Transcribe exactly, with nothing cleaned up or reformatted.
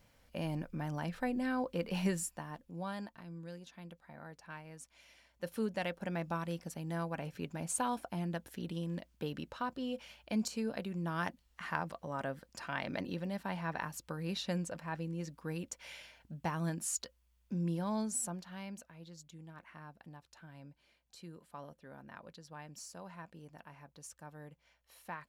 in my life right now, it is that, one, I'm really trying to prioritize the food that I put in my body because I know what I feed myself, I end up feeding baby Poppy. And two, I do not have a lot of time. And even if I have aspirations of having these great balanced meals, sometimes I just do not have enough time to follow through on that, which is why I'm so happy that I have discovered Factor